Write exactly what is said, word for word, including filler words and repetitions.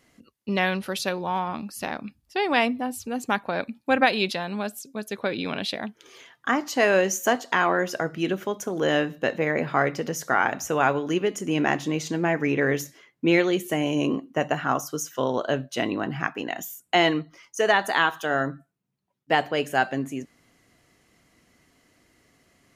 known for so long. So, so anyway, that's that's my quote. What about you, Jen? What's what's a quote you want to share? I chose, such hours are beautiful to live, but very hard to describe. So I will leave it to the imagination of my readers, merely saying that the house was full of genuine happiness. And so that's after Beth wakes up and sees